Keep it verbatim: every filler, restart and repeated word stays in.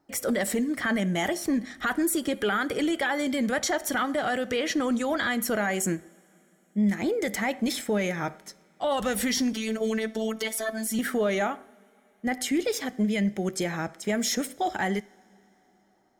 und erfinden keine Märchen. Hatten Sie geplant, illegal in den Wirtschaftsraum der Europäischen Union einzureisen? Nein, das habe ich nicht vorgehabt. Aber fischen gehen ohne Boot, das hatten Sie vor, ja? Natürlich hatten wir ein Boot gehabt. Wir haben Schiffbruch alle.